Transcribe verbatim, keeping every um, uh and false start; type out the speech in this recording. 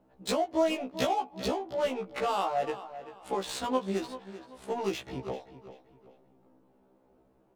Don't blame, don't, don't blame God for some of his foolish people.